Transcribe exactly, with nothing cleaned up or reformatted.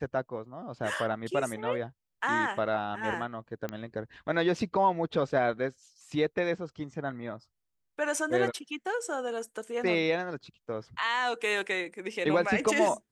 de tacos, ¿no? O sea, para mí, ¿Qué para mi sé? novia y Ah, para mi ah, hermano, que también le encargué. Bueno, yo sí como mucho, o sea, de siete de esos quince eran míos. ¿pero son de los Pero chiquitos o de las tortillas sí, normales? eran de los chiquitos. Ah, ok, ok, que dije, no Igual sí como, manches.